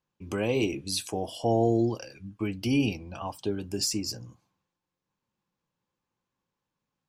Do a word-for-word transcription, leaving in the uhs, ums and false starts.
Braves for Hall Breeden after the season.